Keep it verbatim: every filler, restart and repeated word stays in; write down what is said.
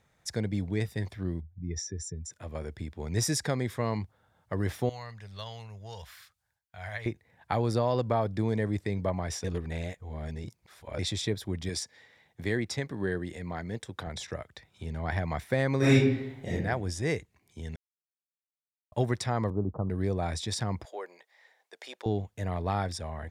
It's going to be with and through the assistance of other people. And this is coming from a reformed lone wolf. All right. I was all about doing everything by myself. Or the relationships were just very temporary in my mental construct. You know, I had my family and that was it. You know, over time, I've really come to realize just how important the people in our lives are.